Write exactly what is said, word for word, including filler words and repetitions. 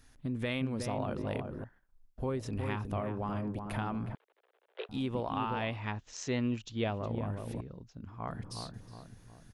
In vain was all our labor, poison hath our wine become. The evil eye hath singed yellow our fields and hearts.